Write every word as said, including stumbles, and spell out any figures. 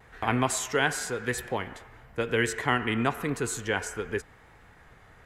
I must stress at this point that there is currently nothing to suggest that this